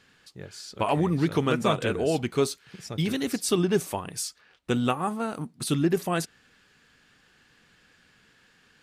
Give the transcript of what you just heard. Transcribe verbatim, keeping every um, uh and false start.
Yes. Okay, but I wouldn't so recommend that at this. all, because even if it solidifies, the lava solidifies